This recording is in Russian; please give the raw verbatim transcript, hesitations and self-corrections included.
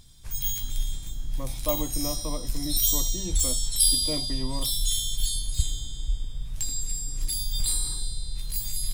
Масштабы финансово-экономического кризиса и темпы его